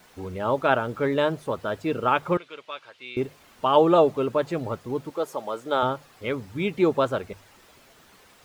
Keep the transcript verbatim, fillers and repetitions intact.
गुन्यांवकारांकडल्यान स्वताची राखण करपाखातीर पावलां उखलपाचें म्हत्व तुका समजना हें वीट येवपासारकें.